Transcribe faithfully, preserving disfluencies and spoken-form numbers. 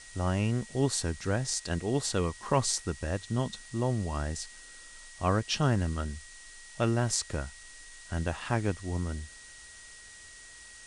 Lying also dressed, and also across the bed, not longwise, are a Chinaman, a Lascar, and a haggard woman.